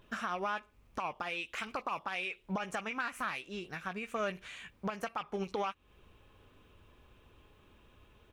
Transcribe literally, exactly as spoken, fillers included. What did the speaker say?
นะคะว่าต่อไปครั้งต่อๆไปบอลจะไม่มาสายอีกนะคะพี่เฟิร์นบอลจะปรับปรุงตัว